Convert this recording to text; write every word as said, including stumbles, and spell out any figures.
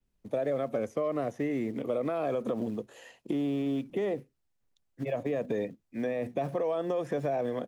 Entraría una persona así, no, pero nada del otro mundo. ¿Y qué? Mira, fíjate, me estás probando, o sea, o sea, me,